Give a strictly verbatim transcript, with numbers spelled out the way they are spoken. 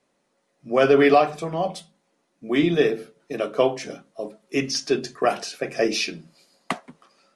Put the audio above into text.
Whether we like it or not, we live in a culture of instant gratification.